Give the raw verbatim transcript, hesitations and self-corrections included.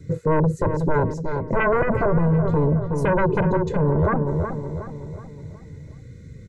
for four to six weeks, and then come back in so we can determine